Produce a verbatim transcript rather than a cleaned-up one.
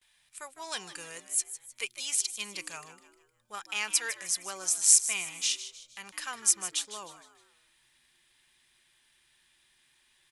For woolen goods, the East Indigo will answer as well as the Spanish and comes much lower.